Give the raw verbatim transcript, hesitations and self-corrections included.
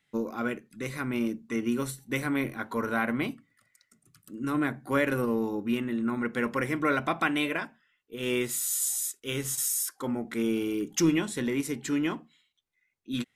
A ver, déjame, te digo, déjame acordarme. No me acuerdo bien el nombre, pero por ejemplo, la papa negra es, es como que chuño, se le dice chuño. Y